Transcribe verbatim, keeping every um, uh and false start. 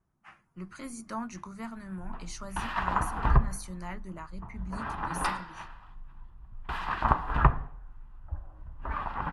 Le président du gouvernement est choisi par l'Assemblée nationale de la République de Serbie.